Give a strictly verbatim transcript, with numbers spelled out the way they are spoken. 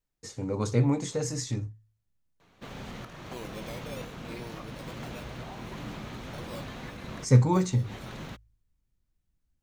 esse filme. Eu gostei muito de ter assistido. Pô, legal mesmo. Vou, vou dar uma olhada. Muito, muito legal. Você curte?